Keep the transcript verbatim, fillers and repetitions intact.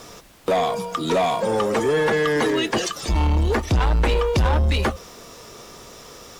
Love, love. Oh, yeah.